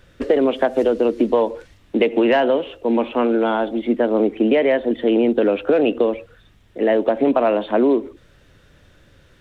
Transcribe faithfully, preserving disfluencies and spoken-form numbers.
Tenemos que hacer otro tipo de cuidados, como son las visitas domiciliarias, el seguimiento de los crónicos, la educación para la salud.